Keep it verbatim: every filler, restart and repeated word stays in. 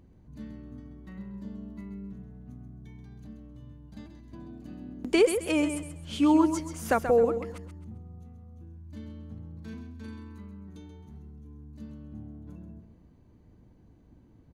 This is huge support.